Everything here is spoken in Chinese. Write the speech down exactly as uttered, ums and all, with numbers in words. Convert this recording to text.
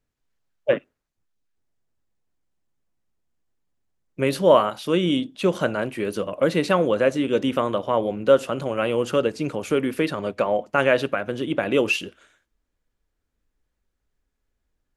对，没错啊，所以就很难抉择。而且像我在这个地方的话，我们的传统燃油车的进口税率非常的高，大概是百分之一百六十。